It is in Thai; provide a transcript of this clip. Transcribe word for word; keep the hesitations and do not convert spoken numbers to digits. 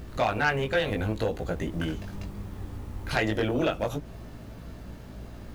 ก่อนหน้านี้ก็ยังเห็นทำตัวปกติดีใครจะไปรู้หรอว่าเขา